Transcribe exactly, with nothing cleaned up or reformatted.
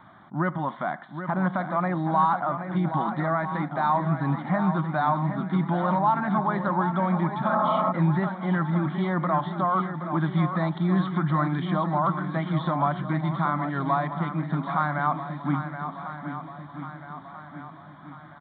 Ripple effects. Had an effect on a lot of people, dare I say thousands and tens of thousands of people in a lot of different ways that we're going to touch in this interview here, but I'll start with a few thank yous for joining the show. Mark, thank you so much. Busy time in your life, taking some time out. We